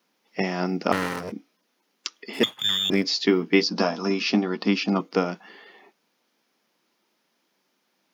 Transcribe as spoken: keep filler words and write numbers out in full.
and uh, it leads to vasodilation, irritation of the